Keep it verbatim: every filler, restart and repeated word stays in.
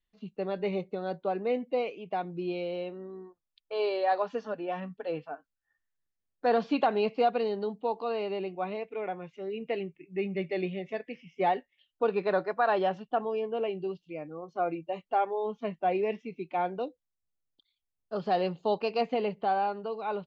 sistemas de gestión actualmente y también eh, hago asesorías a empresas. Pero sí, también estoy aprendiendo un poco de, de lenguaje de programación de, intel- de- de inteligencia artificial, porque creo que para allá se está moviendo la industria, ¿no? O sea, ahorita estamos, se está diversificando, o sea, el enfoque que se le está dando a los